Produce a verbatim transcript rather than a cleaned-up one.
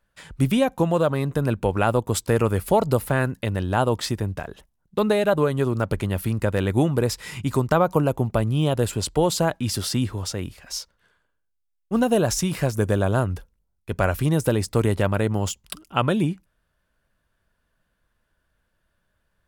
Vivía cómodamente en el poblado costero de Fort Dauphin en el lado occidental, donde era dueño de una pequeña finca de legumbres y contaba con la compañía de su esposa y sus hijos e hijas. Una de las hijas de Delalande, que para fines de la historia llamaremos Amélie,